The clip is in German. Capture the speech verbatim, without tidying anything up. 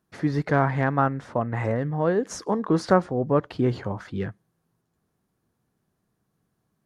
Physiker Hermann von Helmholtz und Gustav Robert Kirchhoff hier.